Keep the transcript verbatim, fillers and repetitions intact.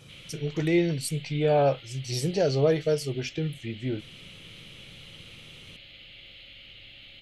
Ukulelen sind die ja, die sind ja, soweit ich weiß, so gestimmt wie Violinen.